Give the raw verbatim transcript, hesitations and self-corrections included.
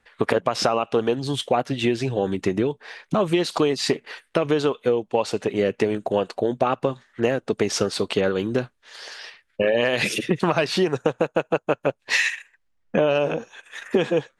Eu quero passar lá pelo menos uns quatro dias em Roma, entendeu? Talvez conhecer, talvez eu, eu possa ter, eh, ter um encontro com o Papa, né? Tô pensando se eu quero ainda. É, imagina. Ah,